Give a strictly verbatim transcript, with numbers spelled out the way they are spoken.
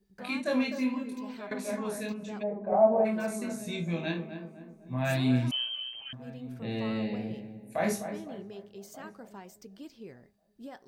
Aqui também tem muito lugar que se você não tiver carro é inacessível, né? Mas Waiting for far away. faz Many make a sacrifice to get here, yet